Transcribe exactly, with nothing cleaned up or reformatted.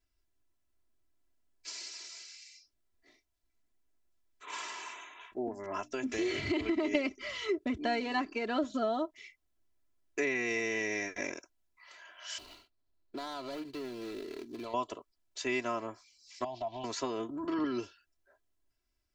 Uh, me mató este, porque Está bien mm, asqueroso. eh, nada, veinte de, de lo otro. Sí, no, no. No, tampoco. eso-